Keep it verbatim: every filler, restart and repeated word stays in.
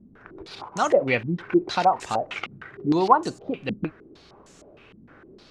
Now that we have these two cut out parts, you will want to keep the big